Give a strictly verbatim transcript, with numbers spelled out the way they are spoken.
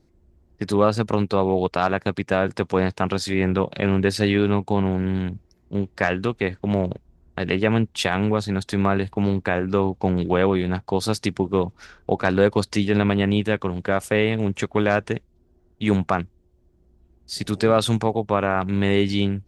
Si tú vas de pronto a Bogotá, a la capital, te pueden estar recibiendo en un desayuno con un, un caldo que es como, ahí le llaman changua, si no estoy mal, es como un caldo con huevo y unas cosas tipo, co- o caldo de costilla en la mañanita con un café, un chocolate y un pan. Si tú te vas un poco para Medellín,